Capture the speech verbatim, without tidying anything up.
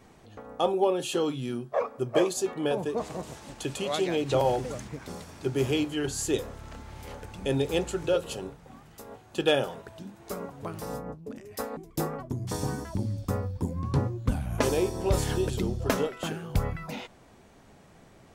I'm going to show you the basic method to teaching a dog the behavior sit and the introduction to down. An A plus Digital production.